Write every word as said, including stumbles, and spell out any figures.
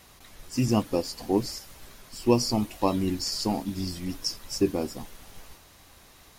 six impasse Strauss, soixante-trois mille cent dix-huit Cébazat